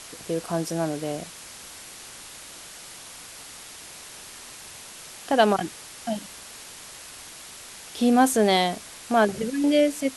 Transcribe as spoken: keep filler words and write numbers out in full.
っていう感じなので、ただまあ、はい、聞きますね。まあ自分で設